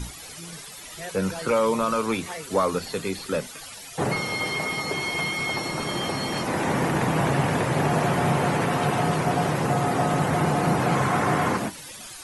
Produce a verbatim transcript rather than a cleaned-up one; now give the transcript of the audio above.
then thrown on a reef while the city slept.